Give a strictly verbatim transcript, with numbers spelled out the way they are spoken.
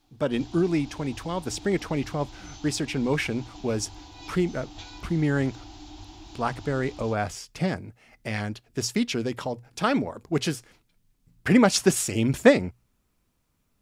But in early twenty twelve, the spring of twenty twelve, Research in Motion was pre uh, premiering BlackBerry O S ten. And this feature they called Time Warp, which is pretty much the same thing.